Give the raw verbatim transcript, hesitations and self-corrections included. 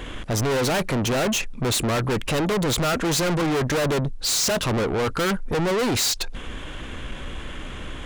As near as I can judge, Miss Margaret Kendall does not resemble your dreaded settlement worker in the least.